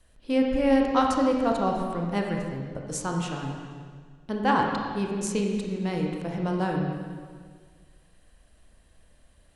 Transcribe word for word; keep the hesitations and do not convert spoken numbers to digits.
He appeared utterly cut off from everything but the sunshine, and that even seemed to be made for him alone.